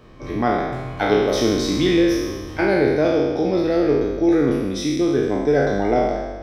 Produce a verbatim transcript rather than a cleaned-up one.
Guatemala. Agrupaciones civiles han alertado cómo es grave lo que ocurre en los municipios de frontera como Jalapa,